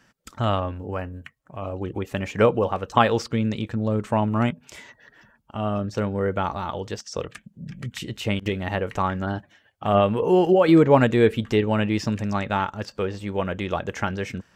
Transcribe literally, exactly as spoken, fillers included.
Um, when uh, we, we finish it up, we'll have a title screen that you can load from, right? Um, so don't worry about that. We'll just sort of ch changing ahead of time there. Um, what you would want to do if you did want to do something like that, I suppose, is you want to do like the transition